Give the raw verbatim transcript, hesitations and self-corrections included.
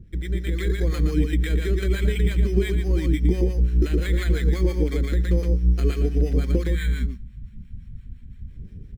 que tiene que ver con la modificación de la ley que a su vez modificó las reglas de juego con respecto a la convocatoria